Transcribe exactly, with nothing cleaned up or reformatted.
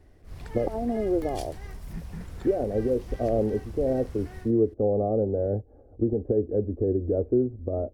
But, finally resolved. Yeah, and I guess um, if you can't actually see what's going on in there, we can take educated guesses, but